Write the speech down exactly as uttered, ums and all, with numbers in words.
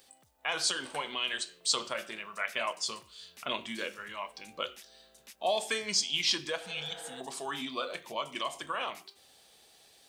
at a certain point, mine are so tight they never back out, so I don't do that very often. But all things you should definitely look for before you let a quad get off the ground.